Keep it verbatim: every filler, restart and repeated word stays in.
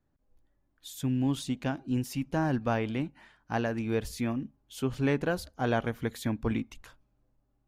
Su música incita al baile, a la diversión; sus letras a la reflexión política.